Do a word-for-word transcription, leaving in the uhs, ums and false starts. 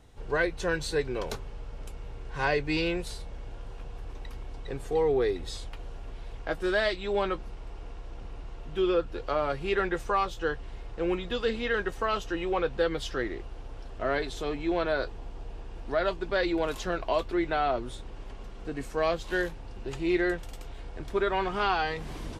right turn signal, high beams, and four ways. After that, you want to do the uh, heater and defroster, and when you do the heater and defroster, you want to demonstrate it. All right, so you want to, right off the bat, you want to turn all three knobs, the defroster, the heater, and put it on high,